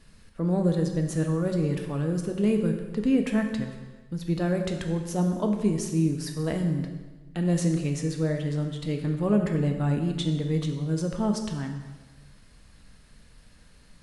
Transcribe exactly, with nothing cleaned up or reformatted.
From all that has been said already, it follows that labour, to be attractive, must be directed towards some obviously useful end, unless in cases where it is undertaken voluntarily by each individual as a pastime.